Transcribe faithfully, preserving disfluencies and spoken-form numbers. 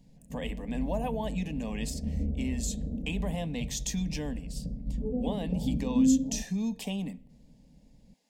for Abram. And what I want you to notice is Abraham makes two journeys. One, he goes to Canaan.